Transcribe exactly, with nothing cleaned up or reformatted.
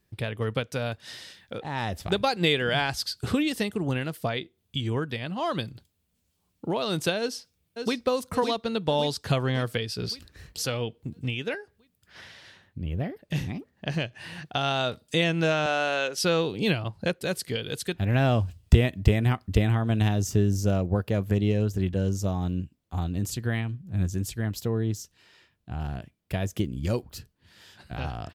category. But uh, ah, it's fine. The Buttonator asks, who do you think would win in a fight, you or Dan Harmon? Royland says, we'd both curl we, up into balls we, covering our faces. We, so neither? Neither? Okay. uh, and uh, so, you know, that that's good. That's good. I don't know. Dan Dan, Dan Harmon has his uh, workout videos that he does on, on Instagram and his Instagram stories. Uh, guys getting yoked. Uh,